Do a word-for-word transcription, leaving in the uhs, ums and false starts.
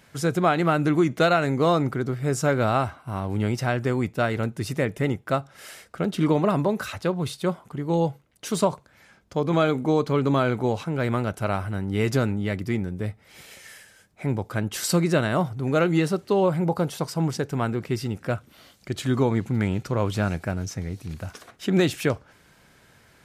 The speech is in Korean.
풀세트 많이 만들고 있다라는 건 그래도 회사가 아, 운영이 잘 되고 있다 이런 뜻이 될 테니까 그런 즐거움을 한번 가져보시죠. 그리고 추석 더도 말고 덜도 말고 한가위만 같아라 하는 예전 이야기도 있는데 행복한 추석이잖아요. 누군가를 위해서 또 행복한 추석 선물 세트 만들고 계시니까 그 즐거움이 분명히 돌아오지 않을까 하는 생각이 듭니다. 힘내십시오.